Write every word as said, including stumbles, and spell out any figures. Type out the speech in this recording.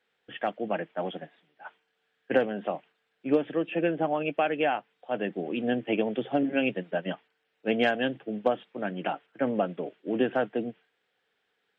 것이라고 말했다고 전했습니다. 그러면서 이것으로 최근 상황이 빠르게 악화되고 있는 배경도 설명이 된다며 왜냐하면 돈바스뿐 아니라 크림반도, 오데사 등